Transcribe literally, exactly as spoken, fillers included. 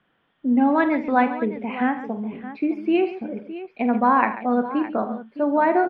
No one is likely to hassle me too seriously in a bar full of people, so why don't